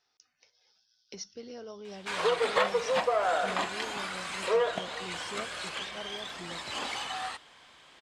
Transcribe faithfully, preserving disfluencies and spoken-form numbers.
Espeleologiari dagokionez, neurrien edo erretroko lesioak ikusgarriak dira.